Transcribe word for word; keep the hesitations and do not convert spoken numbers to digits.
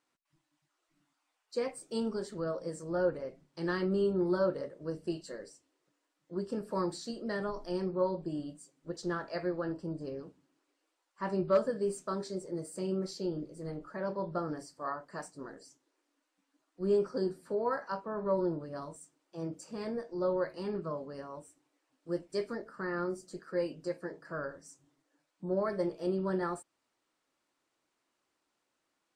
Jet's English wheel is loaded, and I mean loaded, with features. We can form sheet metal and roll beads, which not everyone can do. Having both of these functions in the same machine is an incredible bonus for our customers. We include four upper rolling wheels and ten lower anvil wheels with different crowns to create different curves, more than anyone else.